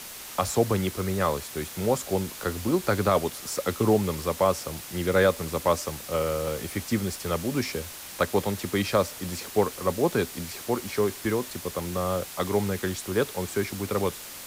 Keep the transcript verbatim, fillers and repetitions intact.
особо не поменялось. То есть мозг, он как был тогда вот с огромным запасом, невероятным запасом э, эффективности на будущее, так вот он типа и сейчас и до сих пор работает, и до сих пор еще вперед, типа там на огромное количество лет он все еще будет работать.